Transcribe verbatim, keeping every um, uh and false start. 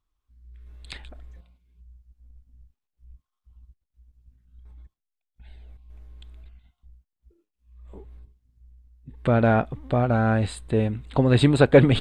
para, para este, como decimos acá en México,